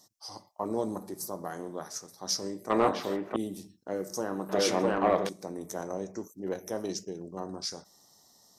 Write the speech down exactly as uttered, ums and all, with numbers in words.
a normatív szabályozáshoz hasonlítanak, így folyamatosan alakítani kell rajtuk, mivel kevésbé rugalmasak.